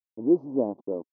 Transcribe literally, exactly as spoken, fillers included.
And this is Astro.